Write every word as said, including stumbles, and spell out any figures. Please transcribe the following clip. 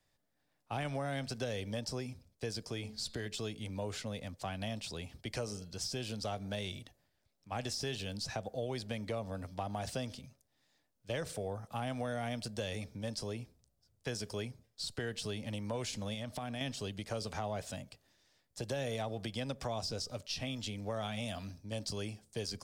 I am where I am today, mentally, physically, spiritually, emotionally, and financially, because of the decisions I've made. My decisions have always been governed by my thinking. Therefore, I am where I am today, mentally, physically, spiritually, and emotionally, and financially, because of how I think. Today, I will begin the process of changing where I am mentally, physically,